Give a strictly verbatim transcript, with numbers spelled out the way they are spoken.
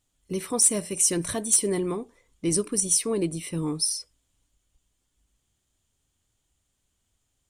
Les Français affectionnent traditionnellement les oppositions et les différences.